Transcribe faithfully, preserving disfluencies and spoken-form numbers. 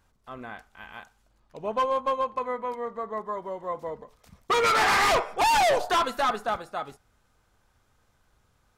I'm not. I. I oh, bro, bro, bro, bro, bro, bro, bro, bro, bro, bro, bro, bro, bro, bro. Woo! Stop it! Stop it! Stop it! Stop it!